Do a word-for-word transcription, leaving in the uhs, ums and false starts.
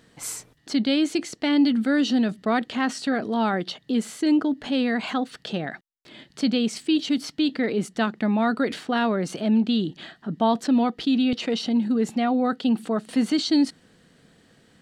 Today's expanded version of Broadcaster at Large is single-payer health care. Today's featured speaker is Doctor Margaret Flowers, M D, a Baltimore pediatrician who is now working for Physicians